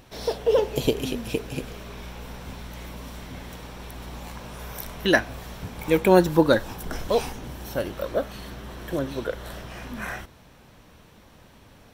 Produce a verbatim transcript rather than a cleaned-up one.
Ila, you have too much booger. Oh, sorry, Baba. Too much booger.